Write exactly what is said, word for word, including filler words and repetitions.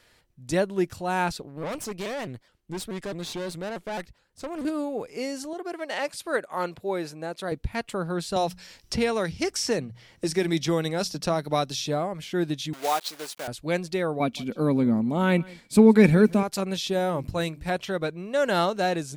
deadly class once again this week on the show. As a matter of fact, someone who is a little bit of an expert on poison. That's right, Petra herself, Taylor Hickson, is going to be joining us to talk about the show. I'm sure that you watched it this past Wednesday or watched it early online, so we'll get her thoughts on the show. I'm playing Petra, but no, no, that is